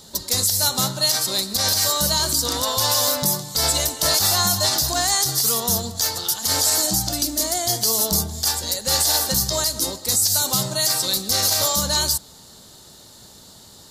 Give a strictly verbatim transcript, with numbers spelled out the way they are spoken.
Que estaba preso en el corazón, siempre cada encuentro parece el primero, se desata el fuego que estaba preso en el corazón.